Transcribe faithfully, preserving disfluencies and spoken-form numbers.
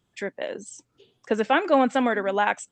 trip is. Because if I'm going somewhere to relax,